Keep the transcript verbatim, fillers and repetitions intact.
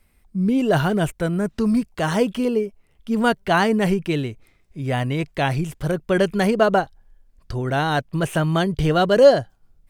मी लहान असताना तुम्ही काय केले किंवा काय नाही केले याने काहीच फरक पडत नाही, बाबा. थोडा आत्मसन्मान ठेवा बरं!